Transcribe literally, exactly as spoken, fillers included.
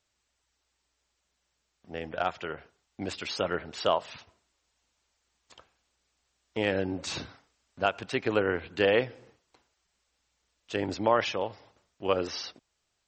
named after Mister Sutter himself. And that particular day, James Marshall was